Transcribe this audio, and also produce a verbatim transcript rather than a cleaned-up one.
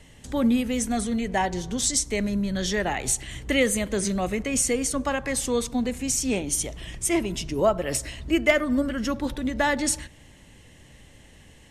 Disponíveis nas unidades do sistema em Minas Gerais. trezentas e noventa e seis são para pessoas com deficiência. Servente de obras lidera o número de oportunidades